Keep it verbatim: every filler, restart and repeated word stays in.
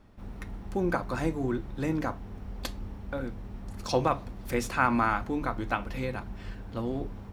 พุ่งกับก็ให้กูเล่นกับเออเขาแบบเฟซไทม์มาพุ่งกับอยู่ต่างประเทศอ่ะแล้ว